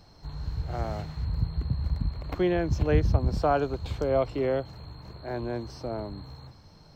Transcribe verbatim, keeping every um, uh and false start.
uh, Queen Anne's lace on the side of the trail here, and then some